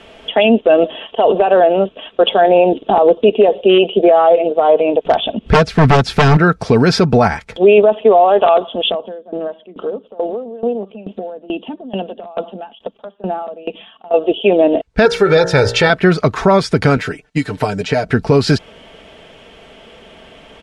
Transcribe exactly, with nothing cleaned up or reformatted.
trains them to help veterans returning uh, with P T S D, T B I, anxiety, and depression. Pets for Vets founder Clarissa Black. We rescue all our dogs from shelters and rescue groups, so we're really looking for the temperament of the dog to match the personality of the human. Pets for Vets has chapters across the country. You can find the chapter closest